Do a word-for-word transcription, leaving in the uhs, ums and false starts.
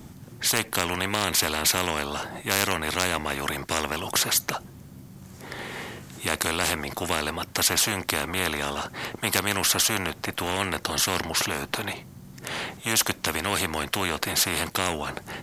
Seikkailuni Maanselän saloilla ja eroni rajamajurin palveluksesta. Jääkö lähemmin kuvailematta se synkeä mieliala, minkä minussa synnytti tuo onneton sormuslöytöni. Jyskyttävin ohimoin tuijotin siihen kauan,